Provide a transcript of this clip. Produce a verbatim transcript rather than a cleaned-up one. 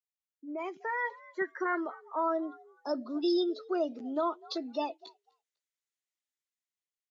Never to come on a green twig, not to get